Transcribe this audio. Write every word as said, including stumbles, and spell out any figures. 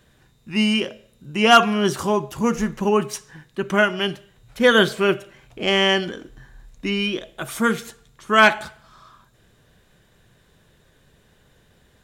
The the album is called Tortured Poets Department, Taylor Swift, and the first track